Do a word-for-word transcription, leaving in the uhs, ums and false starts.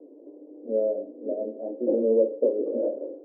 Uh, and, and people know what story. Uh,